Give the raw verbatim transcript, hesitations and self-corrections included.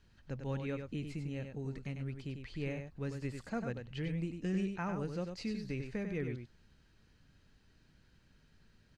The body of eighteen-year-old Enrique Pierre was discovered during the early hours of Tuesday, February